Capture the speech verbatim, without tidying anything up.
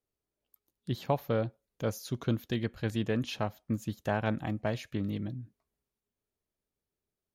Ich hoffe, dass zukünftige Präsidentschaften sich daran ein Beispiel nehmen.